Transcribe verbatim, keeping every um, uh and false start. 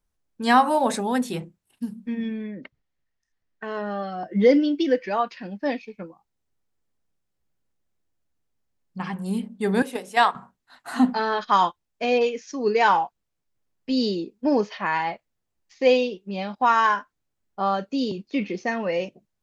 你要问我什么问题？嗯，呃，人民币的主要成分是什么？纳尼？有没有选项？呃，好，A 塑料，B 木材，C 棉花，呃，D 聚酯纤维。